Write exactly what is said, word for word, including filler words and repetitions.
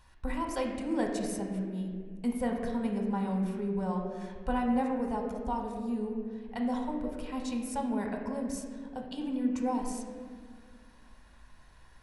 Perhaps I do let you send for me, instead of coming of my own free will, but I'm never without the thought of you, and the hope of catching somewhere a glimpse of even your dress.